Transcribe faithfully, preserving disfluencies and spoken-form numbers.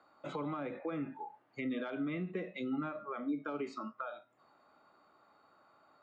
en forma de cuenco, generalmente en una ramita horizontal.